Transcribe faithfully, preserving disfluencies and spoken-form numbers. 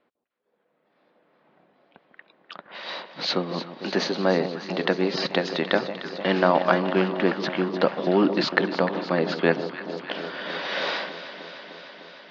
So this is my database test data, and now I'm going to execute the whole script of MySQL.